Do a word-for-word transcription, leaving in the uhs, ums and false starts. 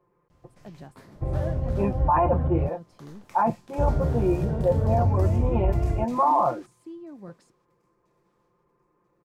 In spite of this, I still believe that there were men in Mars. See your works.